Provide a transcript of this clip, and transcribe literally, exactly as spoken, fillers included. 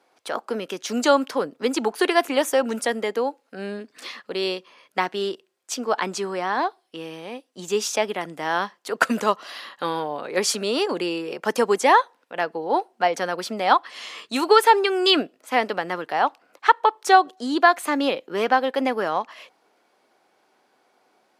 조금 이렇게 중저음 톤, 왠지 목소리가 들렸어요. 문자인데도. 음, 우리 나비 친구 안지호야, 예, 이제 시작이란다. 조금 더 어, 열심히 우리 버텨보자 라고 말 전하고 싶네요. 육오삼육 님 사연도 만나볼까요? 합법적 이 박 삼 일 외박을 끝내고요.